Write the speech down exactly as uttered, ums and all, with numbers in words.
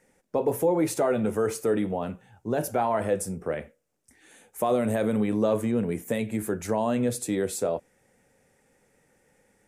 But before we start into verse thirty-one, let's bow our heads and pray. Father in heaven, we love you and we thank you for drawing us to yourself.